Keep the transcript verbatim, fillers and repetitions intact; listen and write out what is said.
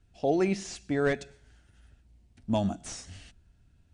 Holy Spirit moments.